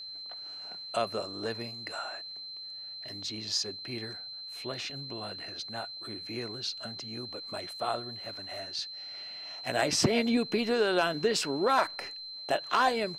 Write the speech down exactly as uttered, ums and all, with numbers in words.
of the living God. And Jesus said, Peter, flesh and blood has not revealed this unto you, but my Father in heaven has. And I say unto you, Peter, that on this rock that I am